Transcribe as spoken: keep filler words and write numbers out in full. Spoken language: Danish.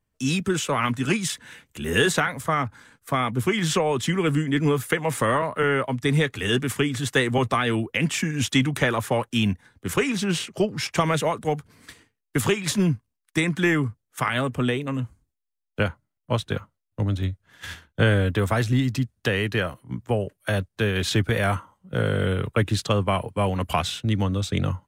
Ebes og Amdi Ries glade sang fra, fra befrielsesåret Tivoli-revy nitten femogfyrre øh, om den her glade befrielsesdag, hvor der jo antydes det, du kalder for en befrielsesrus, Thomas Oldrup. Befrielsen, den blev fejret på lanerne. Ja, også der, må man sige. Øh, det var faktisk lige i de dage der, hvor at øh, C P R-registret øh, var, var under pres ni måneder senere.